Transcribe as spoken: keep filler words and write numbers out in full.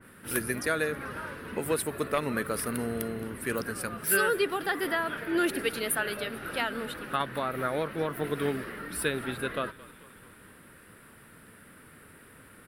Rezidențiale au fost făcute anume ca să nu fie luate în seamă. Sunt importante, dar nu știi pe cine să alegem, chiar nu știi. Habar n-am, oricum au făcut un sandwich de toate.